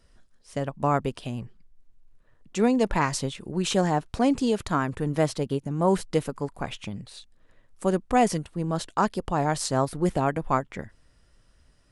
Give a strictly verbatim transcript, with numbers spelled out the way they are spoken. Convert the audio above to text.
said Barbicane. During the passage, we shall have plenty of time to investigate the most difficult questions. For the present, we must occupy ourselves with our departure.